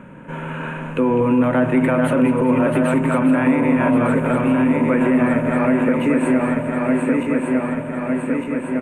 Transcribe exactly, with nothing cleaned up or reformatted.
तो नवरात्रि का आप सभी को हार्दिक शुभकामनाएं। आज बजे हैं आठ बजे